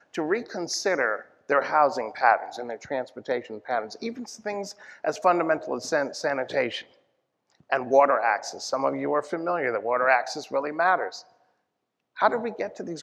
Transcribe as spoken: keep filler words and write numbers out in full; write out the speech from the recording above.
to reconsider their housing patterns and their transportation patterns, even things as fundamental as san sanitation and water access. Some of you are familiar that water access really matters. How did we get to these